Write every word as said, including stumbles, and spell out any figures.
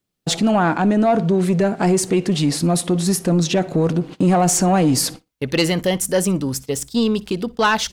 Acho que não há a menor dúvida a respeito disso. Nós todos estamos de acordo em relação a isso. Representantes das indústrias química e do plástico